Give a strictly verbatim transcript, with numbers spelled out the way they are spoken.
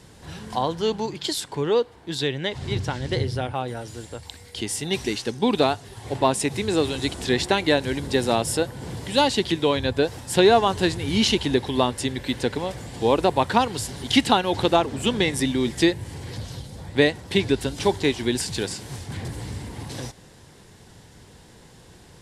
Aldığı bu iki skoru üzerine bir tane de ejderha yazdırdı. Kesinlikle işte burada o bahsettiğimiz az önceki Thresh'ten gelen ölüm cezası güzel şekilde oynadı. Sayı avantajını iyi şekilde kullandı Team Liquid takımı. Bu arada bakar mısın? İki tane o kadar uzun menzilli ulti ve Piglet'ın çok tecrübeli sıçrası.